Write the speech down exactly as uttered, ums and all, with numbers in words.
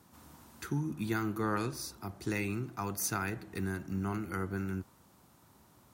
Two young girls are playing outside in a nonurban